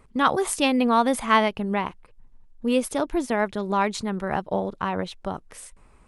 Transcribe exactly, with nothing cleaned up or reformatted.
Notwithstanding all this havoc and wreck, we have still preserved a large number of old Irish books.